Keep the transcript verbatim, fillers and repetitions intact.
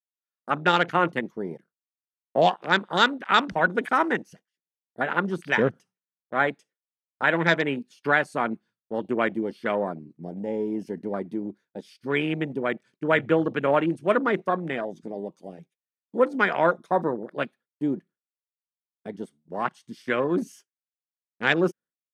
I'm not a content creator. Oh, I'm I'm I'm part of the comment section, right? I'm just that, sure. right? I don't have any stress on, well, do I do a show on Mondays or do I do a stream and do I do I build up an audience? What are my thumbnails going to look like? What's my art cover? Like, dude, I just watch the shows and I listen.